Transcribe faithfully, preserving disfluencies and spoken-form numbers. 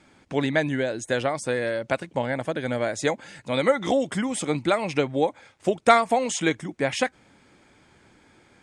pour les manuels. C'était genre, c'est Patrick Morin, en fait de rénovation. On a mis un gros clou sur une planche de bois. Faut que tu enfonces le clou. Puis à chaque